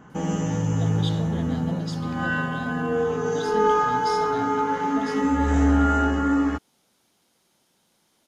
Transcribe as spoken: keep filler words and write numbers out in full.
El pastor berenar de l'Espina Daurada per Sant Joan Segat i per Sant Pere.